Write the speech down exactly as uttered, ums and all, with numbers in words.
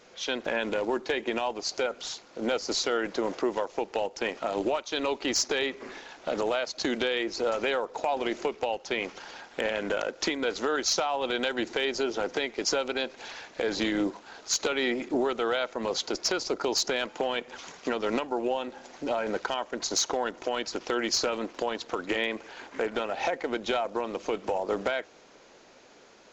and uh, we're taking all the steps necessary to improve our football team. Uh, watching Okie State uh, the last two days, uh, they are a quality football team, and a team that's very solid in every phases. I think it's evident as you study where they're at from a statistical standpoint. You know, they're number one uh, in the conference in scoring points at thirty-seven points per game. They've done a heck of a job running the football. They're back